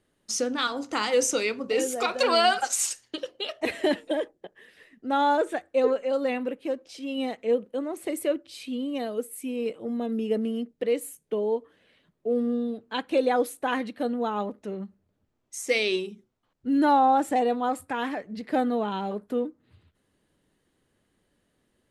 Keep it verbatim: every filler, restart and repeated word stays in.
Opcional, tá? Eu sou emo desde os quatro Exatamente. anos. Nossa, eu, eu lembro que eu tinha, eu, eu não sei se eu tinha ou se uma amiga minha emprestou um aquele All-Star de cano alto. Sei. Nossa, era um All-Star de cano alto.